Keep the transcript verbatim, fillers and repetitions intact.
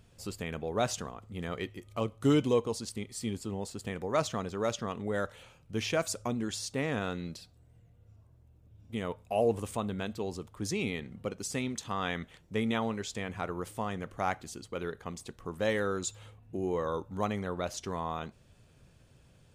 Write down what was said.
sustainable restaurant. You know, it, it, a good local sustain, seasonal sustainable restaurant is a restaurant where the chefs understand, you know, all of the fundamentals of cuisine, but at the same time, they now understand how to refine their practices, whether it comes to purveyors or running their restaurant